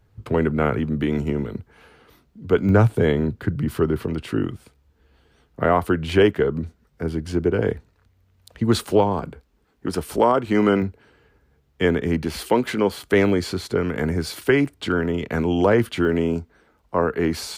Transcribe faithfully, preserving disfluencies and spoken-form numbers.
the point of not even being human. But nothing could be further from the truth. I offered Jacob as Exhibit A. He was flawed. He was a flawed human in a dysfunctional family system, and his faith journey and life journey are a